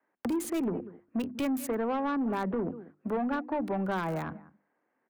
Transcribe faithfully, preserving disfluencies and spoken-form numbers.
ᱟᱹᱰᱤ ᱥᱮᱞᱩ ᱢᱤᱫᱴᱮᱱ ᱥᱮᱨᱣᱟᱣᱟᱱ ᱞᱟᱹᱰᱩ ᱵᱚᱸᱜᱟ ᱠᱚ ᱵᱚᱸᱜᱟ ᱟᱭᱟ।